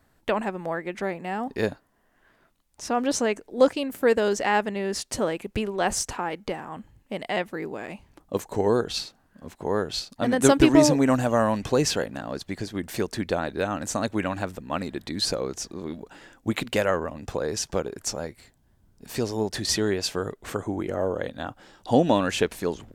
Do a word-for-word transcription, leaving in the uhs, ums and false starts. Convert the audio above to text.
don't have a mortgage right now. Yeah. So I'm just, like, looking for those avenues to, like, be less tied down in every way. Of course. Of course. I and mean, then the, some the people... reason we don't have our own place right now is because we'd feel too tied down. It's not like we don't have the money to do so. It's we, we could get our own place, but it's like it feels a little too serious for, for who we are right now. Home ownership feels